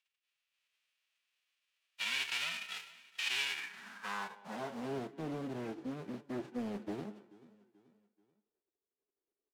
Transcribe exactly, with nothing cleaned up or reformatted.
Amerika'dan